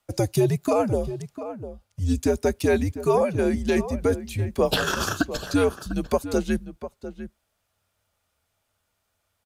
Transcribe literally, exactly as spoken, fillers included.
Attaqué à l'école. Il était attaqué à l'école. Il a été battu par un instituteur qui ne partageait